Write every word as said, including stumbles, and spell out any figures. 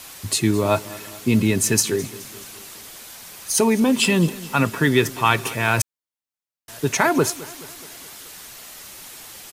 to uh, the Indians' history. So we mentioned on a previous podcast, the tribe was